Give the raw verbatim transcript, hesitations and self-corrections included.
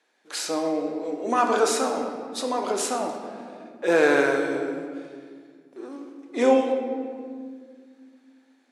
que são uma aberração. São uma aberração. Eu